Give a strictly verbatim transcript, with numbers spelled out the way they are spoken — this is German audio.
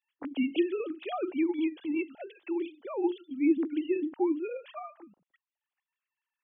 Die Differentialtheorie zieht alle durchaus wesentliche Impulse erfahren.